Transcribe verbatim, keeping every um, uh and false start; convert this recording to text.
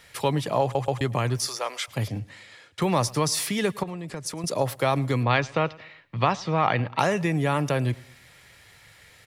Ich freue mich auch, auch wir beide zusammen sprechen. Thomas, du hast viele Kommunikationsaufgaben gemeistert. Was war in all den Jahren deine